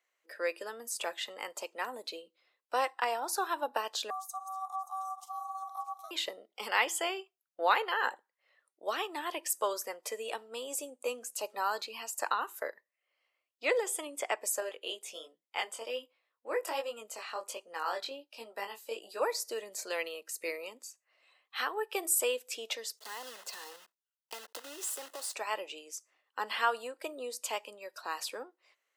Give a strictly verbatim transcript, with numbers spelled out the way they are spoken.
curriculum instruction and technology, but I also have a bachelor's and I say, why not? Why not expose them to the amazing things technology has to offer? You're listening to episode eighteen, and today we're diving into how technology can benefit your students' learning experience, how it can save teachers' planning time, and three simple strategies on how you can use tech in your classroom